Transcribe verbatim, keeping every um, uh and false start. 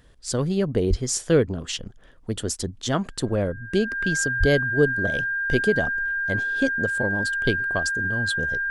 So he obeyed his third notion, which was to jump to where a big piece of dead wood lay, pick it up, and hit the foremost pig across the nose with it.